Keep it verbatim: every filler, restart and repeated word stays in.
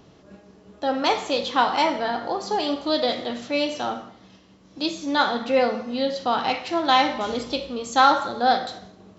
The message however also included the phrase of "This is not a drill" used for actual live ballistic missiles alert.